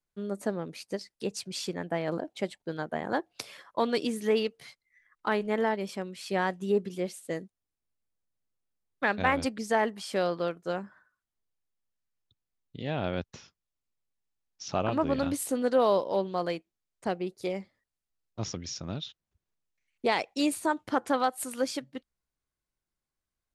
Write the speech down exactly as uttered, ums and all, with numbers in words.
anlatamamıştır. Geçmişine dayalı, çocukluğuna dayalı. Onu izleyip ay neler yaşamış ya diyebilirsin. Yani Evet. bence güzel bir şey olurdu. Ya evet. Ama Sarardı bunun bir ya. sınırı ol- olmalı tabii ki. Nasıl bir sınır? Ya insan patavatsızlaşıp